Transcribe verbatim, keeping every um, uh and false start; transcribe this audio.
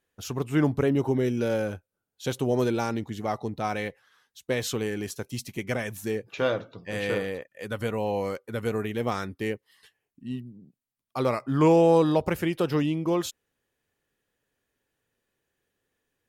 soprattutto in un premio come il Sesto Uomo dell'Anno, in cui si va a contare spesso le, le statistiche grezze, certo, è, certo. È, davvero, è davvero rilevante. I, allora, lo, l'ho preferito a Joe Ingles